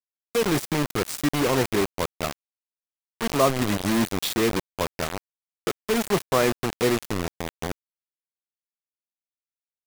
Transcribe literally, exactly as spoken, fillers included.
You're listening to a City on a Hill podcast. We'd love you to use and share this podcast, but please refrain from editing